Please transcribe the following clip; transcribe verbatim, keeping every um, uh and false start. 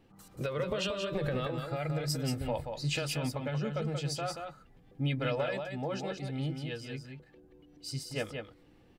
Добро пожаловать на канал Hard Reset Info. Сейчас я вам покажу, как на часах MiBra Lite можно изменить язык системы.